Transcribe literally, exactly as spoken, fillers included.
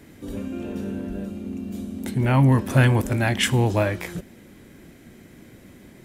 Okay, now we're playing with an actual, like,